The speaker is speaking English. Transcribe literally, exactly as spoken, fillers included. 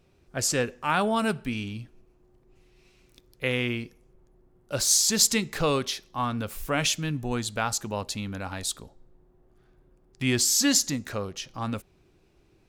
I said, I want to be a assistant coach on the freshman boys basketball team at a high school. The assistant coach on the